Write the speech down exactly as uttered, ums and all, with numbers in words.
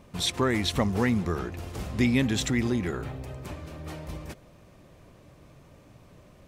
Sprays from Rainbird, the industry leader.